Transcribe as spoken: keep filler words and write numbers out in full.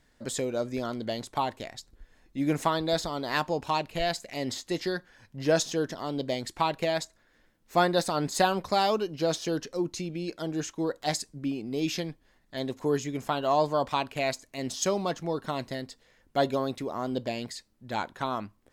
episode of the On the Banks podcast. You can find us on Apple Podcast and Stitcher. Just search On the Banks podcast. Find us on SoundCloud. Just search O T B underscore S B Nation. And of course, you can find all of our podcasts and so much more content by going to on the banks dot com.